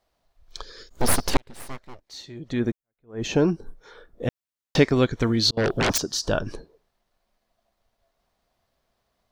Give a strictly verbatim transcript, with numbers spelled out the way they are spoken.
This will take a second to do the calculation, and take a look at the result once it's done.